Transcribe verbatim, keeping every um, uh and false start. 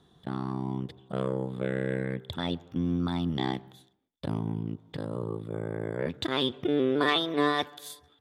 Don't over tighten my nuts. Don't over tighten my nuts.